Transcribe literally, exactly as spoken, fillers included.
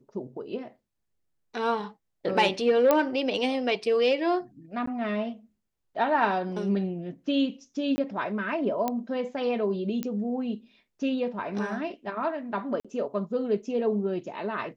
thủ quỹ ấy. À, ừ. bảy triệu luôn, đi mấy ngày bảy triệu ghê đó. năm ngày. Đó là ừ. mình chi chi cho thoải mái, hiểu không? Thuê xe đồ gì đi cho vui, chi cho thoải mái. À. Đó, đóng bảy triệu còn dư là chia đầu người trả lại